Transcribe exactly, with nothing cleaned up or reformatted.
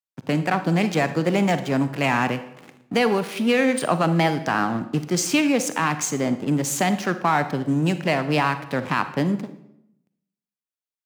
è entrato nel gergo dell'energia nucleare. There were fears of a meltdown if the serious accident in the central part of the nuclear reactor happened.